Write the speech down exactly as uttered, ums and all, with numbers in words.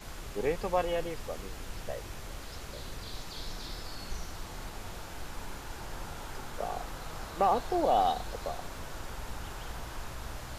グレートバリアリーフは見に行きたい。まあ、あとは、やっぱ、